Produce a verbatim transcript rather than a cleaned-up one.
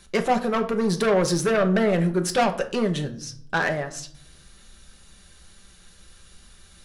If I can open these doors, is there a man who can start the engines? I asked.